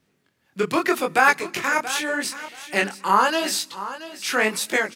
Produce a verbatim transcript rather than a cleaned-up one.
The book of Habakkuk captures an honest, transparent,